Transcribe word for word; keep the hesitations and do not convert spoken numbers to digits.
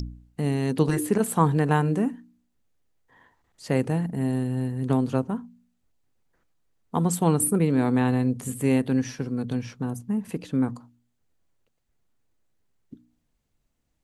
Ee, dolayısıyla sahnelendi şeyde ee, Londra'da. Ama sonrasını bilmiyorum yani hani diziye dönüşür mü dönüşmez mi fikrim yok.